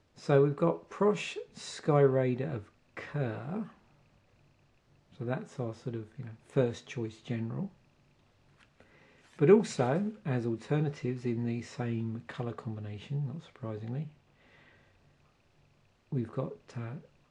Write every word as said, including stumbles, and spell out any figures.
So we've got Prosh Skyraider of Kerr. So that's our sort of, you know, first choice general. But also, as alternatives in the same colour combination, not surprisingly, we've got uh,